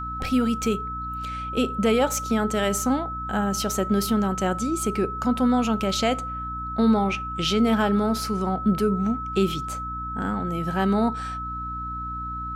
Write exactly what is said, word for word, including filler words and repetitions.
priorité. Et d'ailleurs, ce qui est intéressant euh, sur cette notion d'interdit, c'est que quand on mange en cachette, on mange généralement souvent debout et vite. Hein, on est vraiment